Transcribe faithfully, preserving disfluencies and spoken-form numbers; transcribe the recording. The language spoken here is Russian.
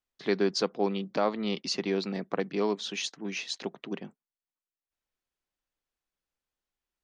Следует заполнить давние и серьезные пробелы в существующей структуре.